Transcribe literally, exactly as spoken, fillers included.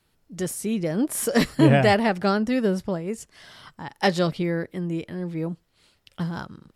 decedents yeah. that have gone through this place, uh, as you'll hear in the interview. Um,